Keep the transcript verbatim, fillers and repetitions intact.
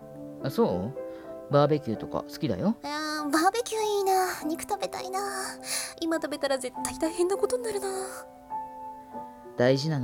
あ、そう？バーベキューとか好きだよ。うーん、バーベキューいいな。肉食べたいな。今食べたら絶対大変なことになるな。大事なの